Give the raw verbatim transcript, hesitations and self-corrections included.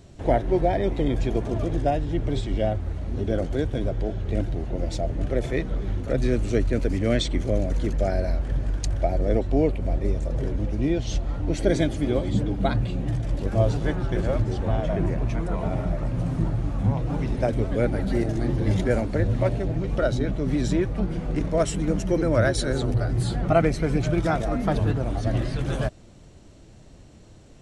Quarto lugar, eu tenho tido a oportunidade de prestigiar Ribeirão Preto. Ainda há pouco tempo conversava com o prefeito para dizer dos oitenta milhões que vão aqui para, para o aeroporto, Baleia trabalhou muito nisso, os trezentos milhões do P A C que nós recuperamos para a mobilidade urbana aqui em Ribeirão Preto. Pode ter muito prazer que eu visito e posso, digamos, comemorar esses resultados. Parabéns, presidente. Obrigado. Faz Ribeirão.